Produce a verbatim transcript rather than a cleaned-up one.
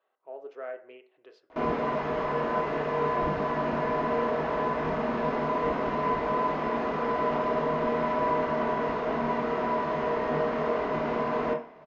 All the dried meat had disappeared.